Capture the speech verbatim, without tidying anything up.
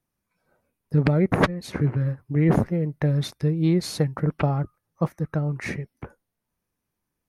The Whiteface River briefly enters the east-central part of the township.